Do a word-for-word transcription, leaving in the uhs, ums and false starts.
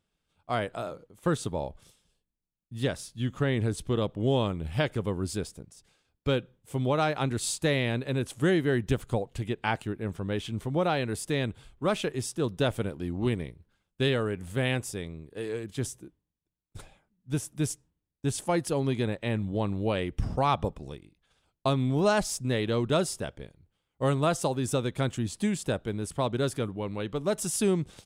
All right. Uh, first of all, yes, Ukraine has put up one heck of a resistance. But from what I understand, and it's very, very difficult to get accurate information, from what I understand, Russia is still definitely winning. They are advancing. It just this this this fight's only going to end one way, probably, unless NATO does step in, or unless all these other countries do step in. This probably does go one way. But let's assume